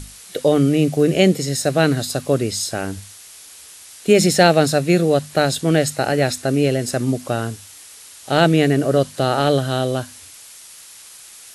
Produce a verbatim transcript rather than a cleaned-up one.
on niin kuin entisessä vanhassa kodissaan. Tiesi saavansa virua taas monesta ajasta mielensä mukaan. Aamiainen odottaa alhaalla.